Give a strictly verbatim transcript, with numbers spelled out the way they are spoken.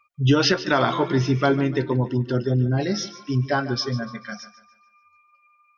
Joseph trabajó principalmente como pintor de animales, pintando escenas de caza.